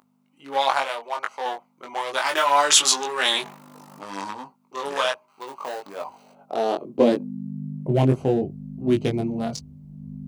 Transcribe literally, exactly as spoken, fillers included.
you all had a wonderful Memorial Day. I know ours was a little rainy, mm-hmm. a little yeah. wet, a little cold. Yeah. Uh, but a wonderful weekend nonetheless.